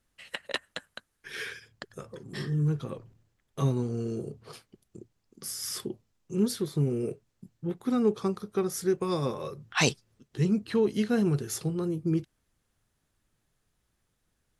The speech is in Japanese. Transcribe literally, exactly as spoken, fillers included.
あなんか、あのーそう、むしろその、僕らの感覚からすれば、はい。勉強以外までそんなに見